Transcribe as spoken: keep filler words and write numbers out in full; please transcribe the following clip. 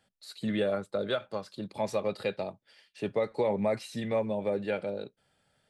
ce qui lui reste à vivre parce qu'il prend sa retraite à, je sais pas quoi, au maximum, on va dire,